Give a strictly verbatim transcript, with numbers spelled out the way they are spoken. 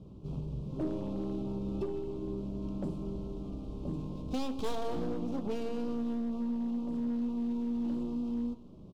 Think of the wind.